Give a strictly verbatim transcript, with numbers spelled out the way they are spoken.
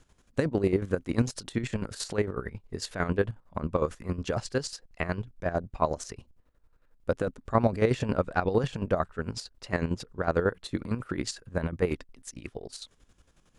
They believe that the institution of slavery is founded on both injustice and bad policy, but that the promulgation of abolition doctrines tends rather to increase than abate its evils.